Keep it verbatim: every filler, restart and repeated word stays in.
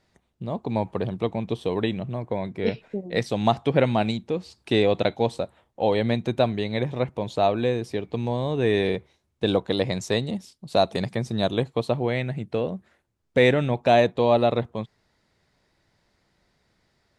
¿no? Como por ejemplo con tus sobrinos, ¿no? Como que eh, son más tus hermanitos que otra cosa. Obviamente también eres responsable de cierto modo de, de lo que les enseñes, o sea, tienes que enseñarles cosas buenas y todo, pero no cae toda la responsabilidad